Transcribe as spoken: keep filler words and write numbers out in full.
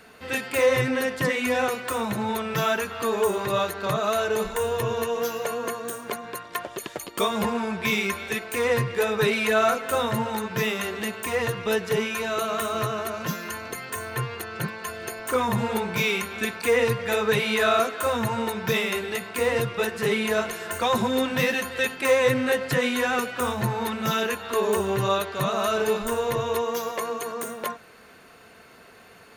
के नचैया कहूँ नर को आकार हो, कहूँ गीत के गवैया कहूँ बेन के बजैया, कहूँ गीत के गवैया कहूँ बेन के बजैया, कहूँ नृत्य के नचैया कहूँ नर को आकार हो।